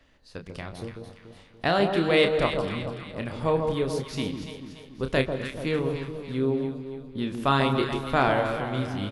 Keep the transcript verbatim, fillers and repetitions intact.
said the council. "I like your way of talking, and hope you'll succeed, but I feel you'll, you'll find it far from easy."